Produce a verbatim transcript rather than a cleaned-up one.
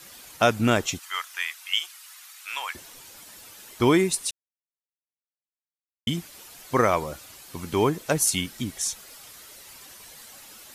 одна четвертая π – ноль. То есть π вправо вдоль оси х.